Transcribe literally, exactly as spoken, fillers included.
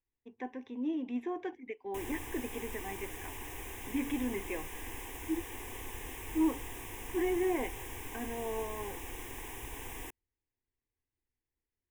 行った時に、リゾート地でこう安くできるじゃないですか。できるんですよ。うん、それで、あの